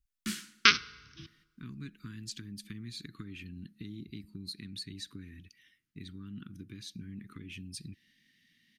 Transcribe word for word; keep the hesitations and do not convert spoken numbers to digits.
Albert Einstein's famous equation E equals mc squared is one of the best known equations in